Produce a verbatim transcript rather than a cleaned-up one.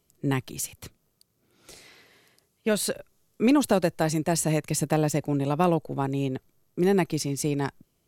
näkisit? Jos minusta otettaisiin tässä hetkessä tällä sekunnilla valokuva, niin minä näkisin siinä